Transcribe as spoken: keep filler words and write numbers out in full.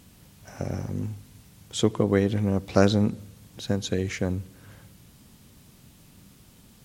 um, sukha vedana, pleasant sensation,